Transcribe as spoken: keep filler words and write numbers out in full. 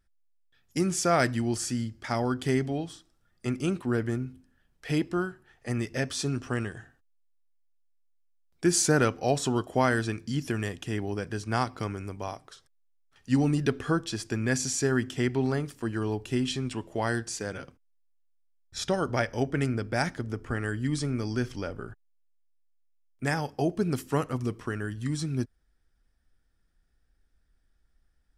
Inside you will see power cables, an ink ribbon, paper, and the Epson printer. This setup also requires an Ethernet cable that does not come in the box. You will need to purchase the necessary cable length for your location's required setup. Start by opening the back of the printer using the lift lever. Now open the front of the printer using the